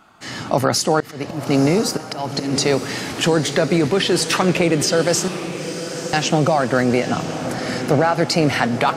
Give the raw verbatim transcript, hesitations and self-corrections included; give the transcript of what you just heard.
Over a story for the Evening News that delved into George W. Bush's truncated service in the National Guard during Vietnam. The Rather team had ducked